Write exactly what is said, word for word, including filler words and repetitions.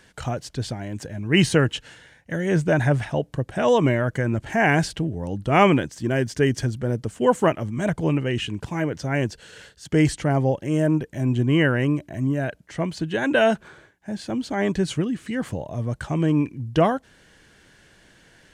cuts to science and research, areas that have helped propel America in the past to world dominance. The United States has been at the forefront of medical innovation, climate science, space travel, and engineering, and yet Trump's agenda has some scientists really fearful of a coming dark